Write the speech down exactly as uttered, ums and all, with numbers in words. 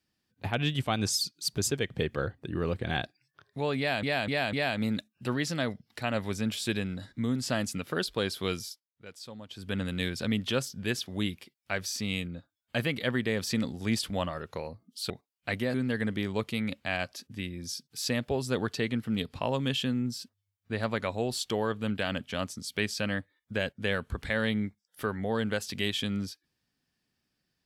How did you find this specific paper that you were looking at? Well, yeah, yeah, yeah, yeah. I mean, the reason I kind of was interested in moon science in the first place was that so much has been in the news. I mean, just this week, I've seen, I think every day I've seen at least one article. So I guess they're going to be looking at these samples that were taken from the Apollo missions. They have like a whole store of them down at Johnson Space Center that they're preparing for more investigations.